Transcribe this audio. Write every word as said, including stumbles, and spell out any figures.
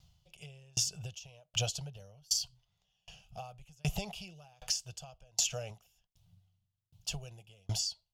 is the champ, Justin Medeiros, uh, because I think he lacks the top-end strength to win the games.